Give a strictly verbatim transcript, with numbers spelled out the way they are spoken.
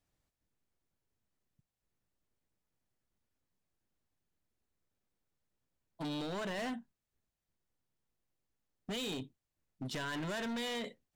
मोर है। नहीं, जानवर में